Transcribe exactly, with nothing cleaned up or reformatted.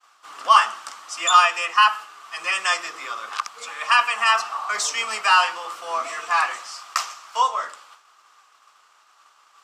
One. See how I did half, and then I did the other half. So your half and halves are extremely valuable for your patterns. Footwork.